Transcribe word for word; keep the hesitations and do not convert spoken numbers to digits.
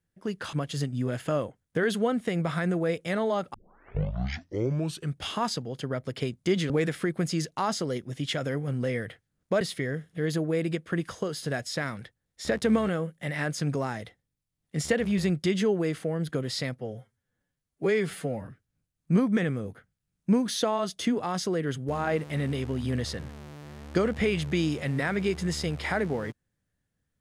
much as an U F O. There is one thing behind the way analog is almost impossible to replicate digitally, the way the frequencies oscillate with each other when layered. But sphere, there is a way to get pretty close to that sound. Set to mono and add some glide. Instead of using digital waveforms, go to sample. Waveform. Moog Minimoog. Moog saws two oscillators wide and enable unison. Go to page B and navigate to the same category.